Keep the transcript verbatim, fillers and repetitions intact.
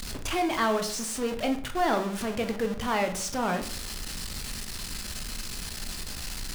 ten hours to sleep and twelve if I get a good tired start.